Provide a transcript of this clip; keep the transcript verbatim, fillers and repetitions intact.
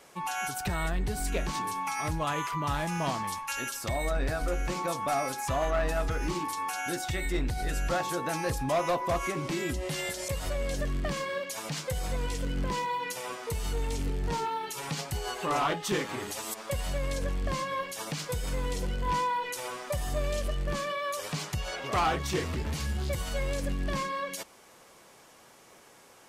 It's kinda sketchy, unlike my mommy. It's all I ever think about, it's all I ever eat. This chicken is fresher than this motherfucking beef. This is a bag, this is a bag, this is a bag. Fried chicken. This is a bag, this is a bag, this is a bag. Fried chicken. This is a bag.